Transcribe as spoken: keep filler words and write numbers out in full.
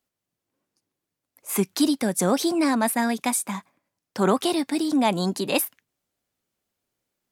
すっきりと上品な甘さを生かしたとろけるプリンが人気です。